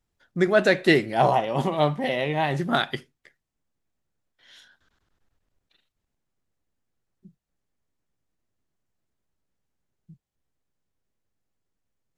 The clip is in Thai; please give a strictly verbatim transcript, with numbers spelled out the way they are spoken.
นึกว่าจะเก่งอะไรวะมาแพ้ง่ายใช่ไหม